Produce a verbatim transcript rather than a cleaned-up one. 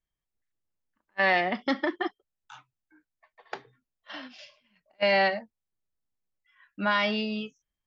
É, é, mas